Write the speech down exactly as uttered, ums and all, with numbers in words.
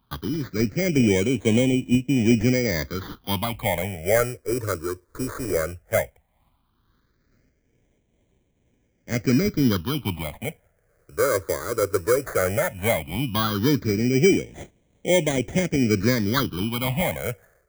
They can be ordered from any Eaton Regional Office or by calling one eight hundred P C N HELP. After making a brake adjustment, verify that the brakes are not dragging by rotating the wheels, or by tapping the drum lightly with a hammer